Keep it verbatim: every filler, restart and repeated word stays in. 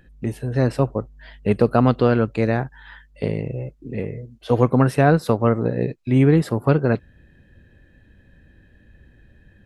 licencia de software. Y ahí tocamos todo lo que era eh, eh, software comercial, software eh, libre y software gratuito.